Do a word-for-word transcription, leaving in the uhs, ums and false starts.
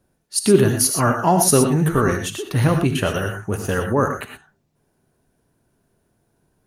Students are also encouraged to help each other with their work.